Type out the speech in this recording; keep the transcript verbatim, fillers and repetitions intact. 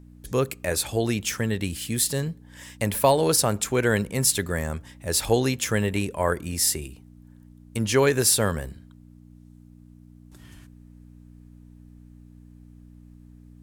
Facebook as Holy Trinity Houston, and follow us on Twitter and Instagram as Holy Trinity R E C. Enjoy the sermon.